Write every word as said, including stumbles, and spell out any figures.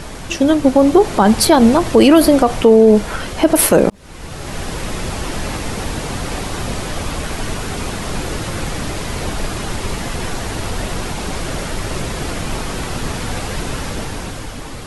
주는 부분도 많지 않나? 뭐 이런 생각도 해봤어요.